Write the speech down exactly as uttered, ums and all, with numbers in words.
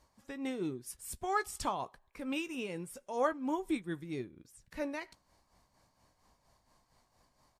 the news, sports talk, comedians, or movie reviews. Connect